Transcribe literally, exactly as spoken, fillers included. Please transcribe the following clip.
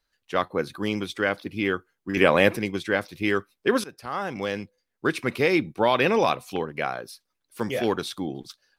Jaquez Green was drafted here. Riedel Anthony was drafted here. There was a time when Rich McKay brought in a lot of Florida guys from yeah. Florida schools.